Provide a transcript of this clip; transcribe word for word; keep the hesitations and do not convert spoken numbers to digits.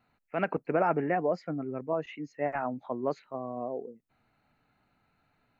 فانا كنت بلعب اللعبه اصلا ال اربعة وعشرين ساعه ومخلصها و...